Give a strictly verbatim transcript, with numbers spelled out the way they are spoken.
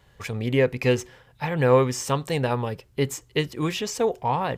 social media because I don't know, it was something that I'm like, it's it, it was just so odd.